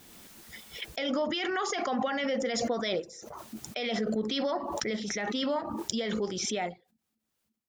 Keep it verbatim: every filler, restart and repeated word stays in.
El gobierno se compone de tres poderes: el ejecutivo, legislativo y el judicial.